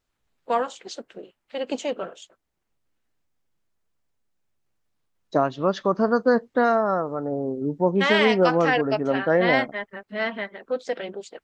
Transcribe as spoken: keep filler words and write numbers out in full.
করস না তুই তুই তো কিছুই করস না। চাষবাস কথাটা তো একটা মানে রূপক হ্যাঁ হিসেবেই ব্যবহার কথার কথা, করেছিলাম, তাই না? হ্যাঁ হ্যাঁ হ্যাঁ হ্যাঁ হ্যাঁ হ্যাঁ বুঝতে পারি বুঝতে